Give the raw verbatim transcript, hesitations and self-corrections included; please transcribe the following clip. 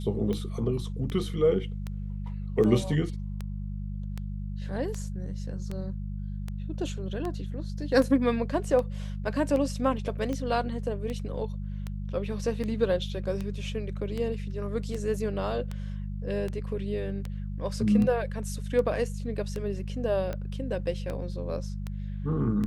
Ist noch irgendwas anderes Gutes vielleicht? Oder oh. Lustiges? Ich weiß nicht, also ich finde das schon relativ lustig. Also man, man kann es ja auch, man kann es ja lustig machen. Ich glaube, wenn ich so einen Laden hätte, dann würde ich den auch, glaube ich, auch sehr viel Liebe reinstecken. Also ich würde die schön dekorieren, ich würde die noch wirklich saisonal äh, dekorieren. Und auch so Kinder, kannst du früher bei Eisdielen gab es immer diese Kinder, Kinderbecher und sowas. Hm.